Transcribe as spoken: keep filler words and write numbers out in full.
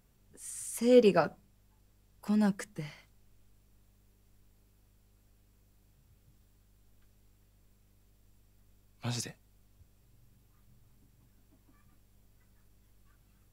生理が来なくて。マジで？